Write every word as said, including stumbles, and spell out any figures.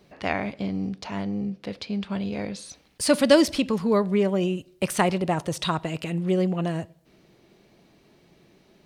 there in ten, fifteen, twenty years. So for those people who are really excited about this topic and really want to